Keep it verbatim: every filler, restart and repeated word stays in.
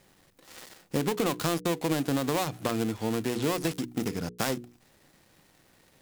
え僕の感想コメントなどは番組ホームページをぜひ見てください。